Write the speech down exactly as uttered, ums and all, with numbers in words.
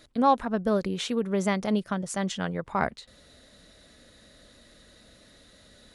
In all probability, she would resent any condescension on your part.